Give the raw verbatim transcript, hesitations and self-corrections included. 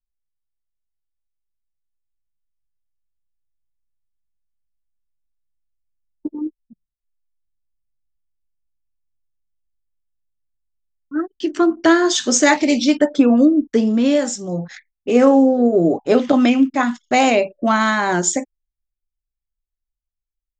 Ai, que fantástico! Você acredita que ontem mesmo eu, eu tomei um café com a